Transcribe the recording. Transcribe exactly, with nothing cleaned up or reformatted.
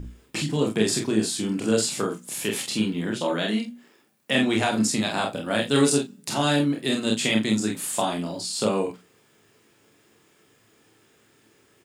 people have basically assumed this for fifteen years already, and we haven't seen it happen, right? There was a time in the Champions League finals, so